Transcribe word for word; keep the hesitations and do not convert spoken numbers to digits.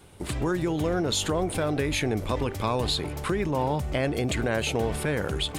where you'll learn a strong foundation in public policy, pre-law, and international affairs